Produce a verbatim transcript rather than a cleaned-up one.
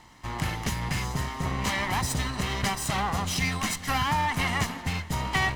Where I stood, I saw she was crying.